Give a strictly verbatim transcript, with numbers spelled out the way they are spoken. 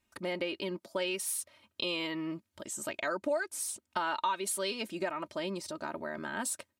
mandate in place in places like airports. Uh, obviously, if you get on a plane, you still got to wear a mask.